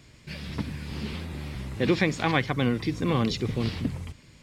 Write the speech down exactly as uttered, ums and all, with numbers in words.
Ja, du fängst an, weil ich habe meine Notizen immer noch nicht gefunden.